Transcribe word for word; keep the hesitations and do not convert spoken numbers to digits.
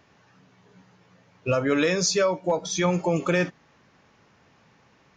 La violencia o coacción concreta